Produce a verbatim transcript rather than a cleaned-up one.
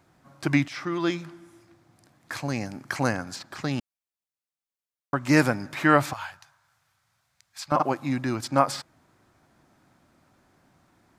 to be truly clean, cleansed, clean, forgiven, purified. It's not what you do. It's not